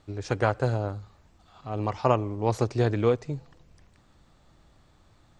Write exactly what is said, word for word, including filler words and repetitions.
اللي شجعتها على المرحلة اللي وصلت ليها دلوقتي